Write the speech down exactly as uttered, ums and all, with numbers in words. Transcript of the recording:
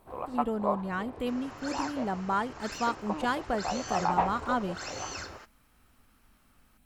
તસવીરોનો ન્યાય તેમની કૂદની લંબાઈ અથવા ઊંચાઈ પરથી કરવામાં આવે છે.